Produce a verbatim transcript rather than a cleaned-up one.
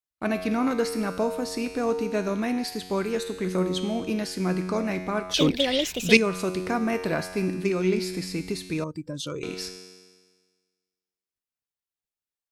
Ανακοινώνοντας την απόφαση, είπε ότι δεδομένης της πορείας του πληθωρισμού είναι σημαντικό να υπάρξουν διορθωτικά μέτρα στην διολίσθηση της ποιότητας ζωής.